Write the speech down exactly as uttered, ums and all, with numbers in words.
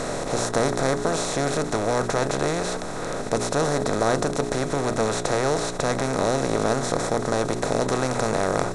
The state papers suited the war tragedies, but still he delighted the people with those tales, tagging all the events of what may be called the Lincoln era.